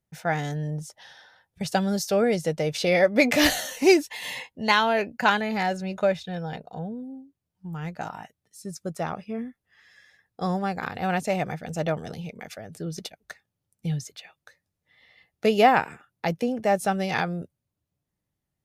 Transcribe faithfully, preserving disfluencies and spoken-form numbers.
friends for some of the stories that they've shared, because now it kind of has me questioning, like, oh my God, this is what's out here. Oh my God. And when I say I hate my friends, I don't really hate my friends. It was a joke. It was a joke. But yeah, I think that's something I'm